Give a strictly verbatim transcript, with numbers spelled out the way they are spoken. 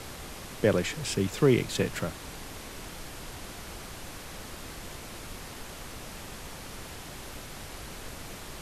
Bellish C three, et cetera.